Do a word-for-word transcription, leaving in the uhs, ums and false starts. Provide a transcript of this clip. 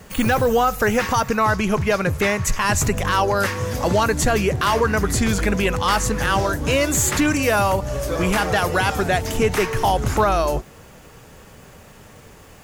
Number one for hip hop and R and B. Hope you're having a fantastic hour. I want to tell you, hour number two is going to be an awesome hour. In studio, we have that rapper, that kid they call Pro.